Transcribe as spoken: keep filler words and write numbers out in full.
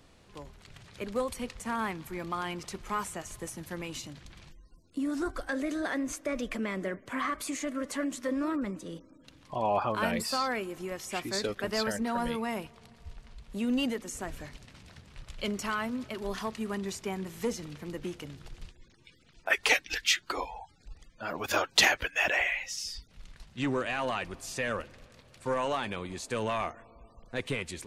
It will take time for your mind to process this information. You look a little unsteady, Commander. Perhaps you should return to the Normandy. Oh, how nice. I'm sorry if you have suffered, so but there was no other way. You needed the cipher. In time, it will help you understand the vision from the beacon. I can't let you go. Not without tapping that ass. You were allied with Saren. For all I know, you still are. I can't just